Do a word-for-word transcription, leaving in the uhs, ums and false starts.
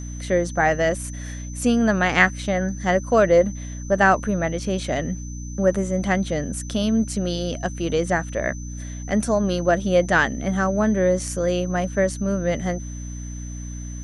pictures by this, seeing that my action had accorded without premeditation with his intentions, came to me a few days after, and told me what he had done, and how wondrously my first movement had